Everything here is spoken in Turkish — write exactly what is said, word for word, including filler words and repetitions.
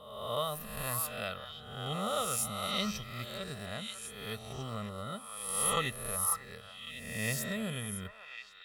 Bunlar en çok dikkat edilen ve kullanılanı solid prensipleri. Nesne yönelimli